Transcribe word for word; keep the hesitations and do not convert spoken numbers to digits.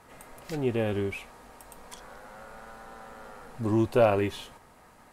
Mennyire erős. Brutális.